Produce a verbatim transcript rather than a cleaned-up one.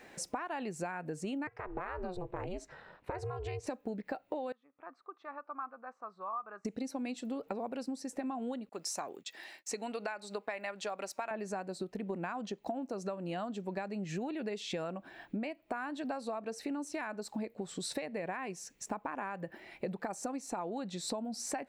paralisadas e inacabadas no país, faz uma audiência pública hoje para discutir a retomada dessas obras e principalmente do, as obras no Sistema Único de Saúde. Segundo dados do painel de obras paralisadas do Tribunal de Contas da União, divulgado em julho deste ano, metade das obras financiadas com recursos federais está parada. Educação e saúde somam setecentos